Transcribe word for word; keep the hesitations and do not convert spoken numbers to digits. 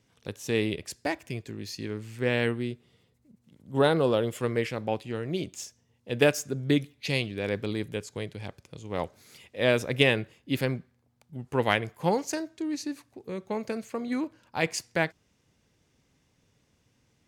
let's say, expecting to receive a very granular information about your needs. And that's the big change that I believe that's going to happen as well. As again, if I'm providing consent to receive uh, content from you, I expect